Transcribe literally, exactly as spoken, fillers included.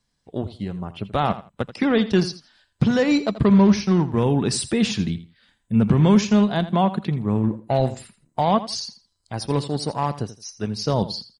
or hear much about. But curators play a promotional role, especially in the promotional and marketing role of arts, as well as also artists themselves.